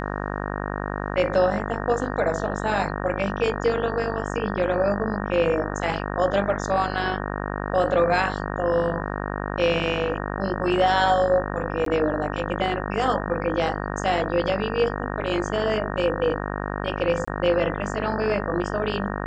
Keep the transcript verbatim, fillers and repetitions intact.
de todas estas cosas, pero eso, ¿sabes? Porque es que yo lo veo así, yo lo veo como que, o sea, es otra persona, otro gasto, eh, un cuidado, porque de verdad que hay que tener cuidado, porque ya, o sea, yo ya viví esta experiencia de, de, de, de, crec- de ver crecer a un bebé con mi sobrino